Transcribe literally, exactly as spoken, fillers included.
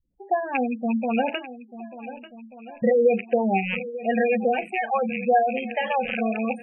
Reggaetón, el reggaetón ese, oye, ahorita lo robó.